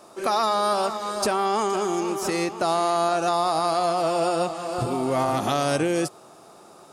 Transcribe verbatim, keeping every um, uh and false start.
का चांद सितारा हुआ हर